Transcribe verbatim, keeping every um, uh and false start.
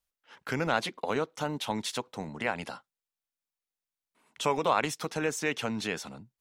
그는 아직 어엿한 정치적 동물이 아니다. 적어도 아리스토텔레스의 견지에서는